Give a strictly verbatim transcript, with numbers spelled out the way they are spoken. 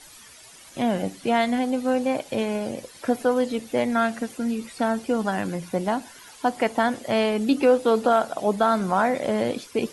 Evet, yani hani böyle e, kasalı ciplerin arkasını yükseltiyorlar mesela. Hakikaten e, bir göz oda odan var. E, işte